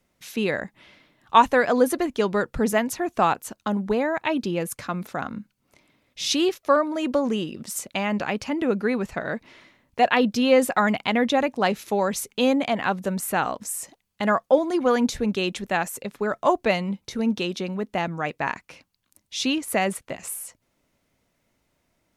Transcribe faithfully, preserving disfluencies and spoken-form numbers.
fear. Author Elizabeth Gilbert presents her thoughts on where ideas come from. She firmly believes, and I tend to agree with her, that ideas are an energetic life force in and of themselves, and are only willing to engage with us if we're open to engaging with them right back. She says this: